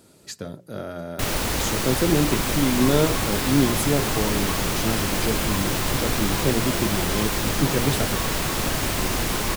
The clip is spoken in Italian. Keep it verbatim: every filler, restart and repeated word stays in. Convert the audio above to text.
Uh, sostanzialmente il film uh, inizia con il personaggio di Jet Li, Jet Li che è l'editoriale intervistato